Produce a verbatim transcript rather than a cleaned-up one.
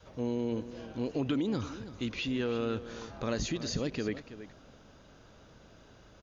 on, on, on domine. Et puis euh, par la suite, c'est vrai qu'avec